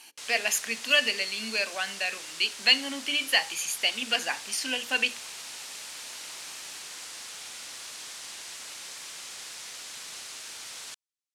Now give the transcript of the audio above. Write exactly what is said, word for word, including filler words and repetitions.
Per la scrittura delle lingue Rwanda-Rundi vengono utilizzati sistemi basati sull'alfabetismo.